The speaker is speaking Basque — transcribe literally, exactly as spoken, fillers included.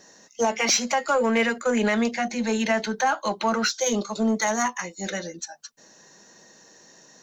Lakaxitako eguneroko dinamikatik begiratuta, opor uste inkognita da Agirrerentzat.